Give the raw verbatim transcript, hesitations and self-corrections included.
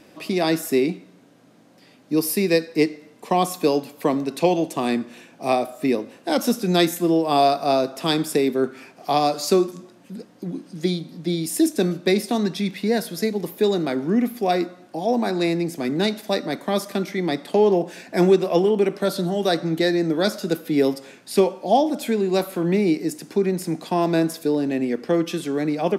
P I C, you'll see that it cross-filled from the total time uh, field. That's just a nice little uh, uh, time saver. Uh, so the, the system, based on the G P S, was able to fill in my route of flight, all of my landings, my night flight, my cross-country, my total, and with a little bit of press and hold, I can get in the rest of the fields. So all that's really left for me is to put in some comments, fill in any approaches or any other